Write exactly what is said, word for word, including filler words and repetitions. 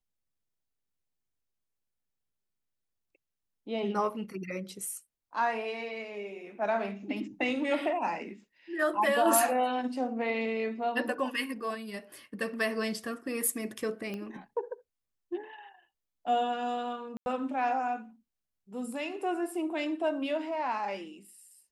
E aí? Nove integrantes. Aê, parabéns, tem cem mil reais. Meu Deus, Agora, deixa eu ver, eu vamos. tô com vergonha. Eu tô com vergonha de tanto conhecimento que eu tenho. ahn, vamos para duzentos e cinquenta mil reais.